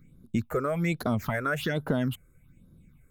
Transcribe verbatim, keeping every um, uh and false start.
economic and financial crimes